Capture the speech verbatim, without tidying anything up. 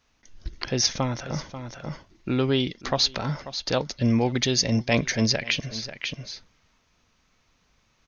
His father, His father Louis Prosper, dealt in mortgages and bank transactions.